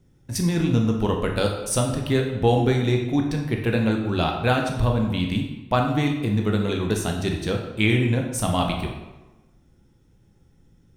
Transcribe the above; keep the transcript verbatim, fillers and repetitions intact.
അജ്മീറിൽ നിന്ന് പുറപ്പെട്ട് സന്ധ്യയ്ക്ക് ബോംബെയിലെ കൂറ്റൻ കെട്ടിടങ്ങൾ ഉള്ള രാജ്ഭവൻ വീഥി, പൻവേൽ എന്നിവിടങ്ങളിലൂടെ സഞ്ചരിച്ച് ഏഴിന് സമാപിക്കും.